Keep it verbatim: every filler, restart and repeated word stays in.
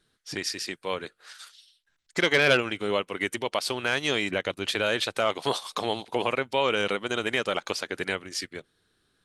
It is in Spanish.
Sí, sí, sí, pobre. Creo que no era el único igual, porque tipo pasó un año y la cartuchera de él ya estaba como, como, como re pobre, de repente no tenía todas las cosas que tenía al principio.